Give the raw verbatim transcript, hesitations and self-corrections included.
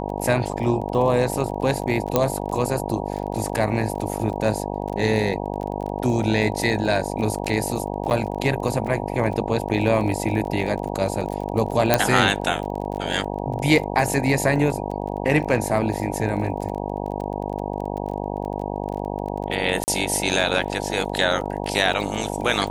Sam's Club, todo eso, puedes pedir todas cosas, tu, tus carnes, tus frutas, eh, tu leche, las, los quesos, cualquier cosa prácticamente puedes pedirlo a domicilio y te llega a tu casa, lo cual hace Ajá, está, está bien. Die, hace diez años era impensable, sinceramente. Eh, sí, sí, la verdad que sí, quedaron, quedaron muy, bueno,